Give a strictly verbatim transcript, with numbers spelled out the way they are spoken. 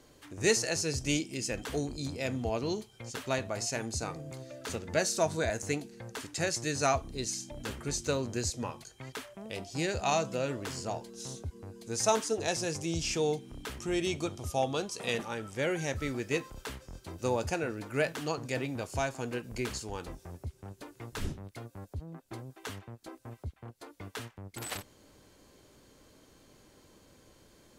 This S S D is an O E M model supplied by Samsung. So the best software I think to test this out is the Crystal DiskMark. And here are the results. The Samsung S S D show pretty good performance and I'm very happy with it, though I kind of regret not getting the five hundred gigs one.